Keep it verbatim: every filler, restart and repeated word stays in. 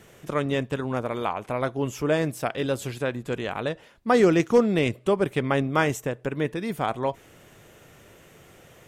c'entrano niente l'una tra l'altra, la consulenza e la società editoriale, ma io le connetto, perché MindMeister permette di farlo,